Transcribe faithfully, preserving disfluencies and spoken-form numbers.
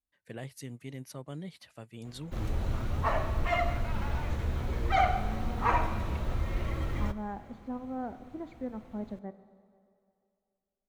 Vielleicht sehen wir den Zauber nicht, weil wir ihn suchen. Aber ich glaube, viele spüren auch heute, wenn